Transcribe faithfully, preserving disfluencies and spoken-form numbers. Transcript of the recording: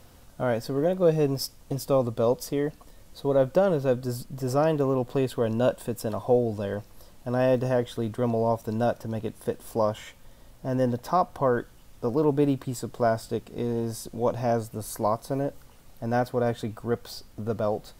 Alright, so we're going to go ahead and install the belts here. So what I've done is I've des designed a little place where a nut fits in a hole there, and I had to actually Dremel off the nut to make it fit flush. And then the top part, the little bitty piece of plastic, is what has the slots in it, and that's what actually grips the belt.